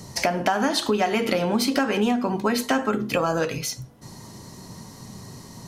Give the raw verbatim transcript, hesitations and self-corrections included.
Cantadas cuya letra y música venía compuesta por trovadores.